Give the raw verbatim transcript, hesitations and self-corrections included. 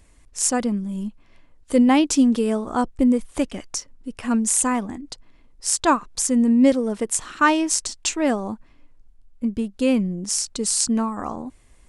Suddenly, the nightingale up in the thicket becomes silent, stops in the middle of its highest trill, and begins to snarl.